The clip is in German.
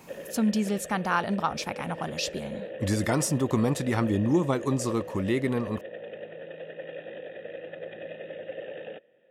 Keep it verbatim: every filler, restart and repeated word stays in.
zum Dieselskandal in Braunschweig eine Rolle spielen. Und diese ganzen Dokumente, die haben wir nur, weil unsere Kolleginnen und